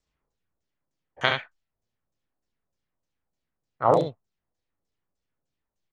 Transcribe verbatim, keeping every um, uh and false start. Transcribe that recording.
ฮะเอา